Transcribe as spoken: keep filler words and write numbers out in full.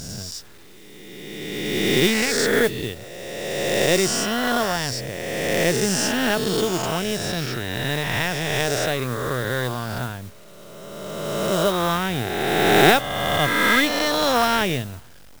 It is Alaska. It's been up until the twentieth century and it hasn't had a sighting for a very long time. The lion. Yep, a freaking lion.